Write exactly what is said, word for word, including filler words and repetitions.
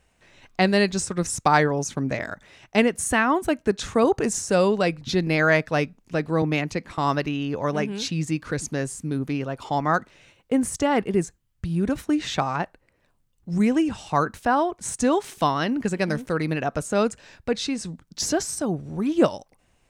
And then it just sort of spirals from there. And it sounds like the trope is so like generic, like like romantic comedy or like mm-hmm. cheesy Christmas movie, like Hallmark. Instead, it is beautifully shot, really heartfelt, still fun, because again, mm-hmm. they're thirty minute episodes, but she's just so real.